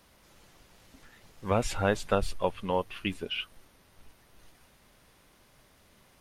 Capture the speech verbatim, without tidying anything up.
Was heißt das auf Nordfriesisch?